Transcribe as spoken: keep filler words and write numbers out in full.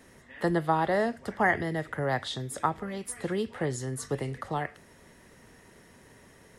The Nevada Department of Corrections operates three prisons within Clark